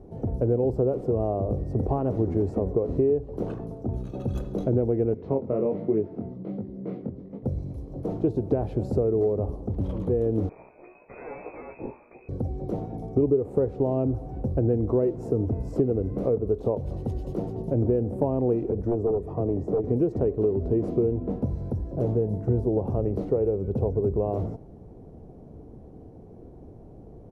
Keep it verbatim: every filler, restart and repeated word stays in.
And then also that's uh, some pineapple juice I've got here. And then we're going to top that off with just a dash of soda water. And then a little bit of fresh lime, and then grate some cinnamon over the top. And then finally a drizzle of honey. So you can just take a little teaspoon and then drizzle the honey straight over the top of the glass.